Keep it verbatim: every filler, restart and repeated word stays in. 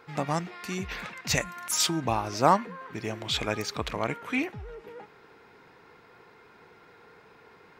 Davanti c'è Tsubasa, vediamo se la riesco a trovare qui.